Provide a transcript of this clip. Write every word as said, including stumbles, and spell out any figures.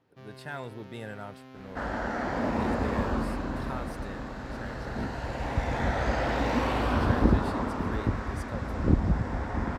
The challenge with being an entrepreneur is there's constant transition. Transitions create discomfort.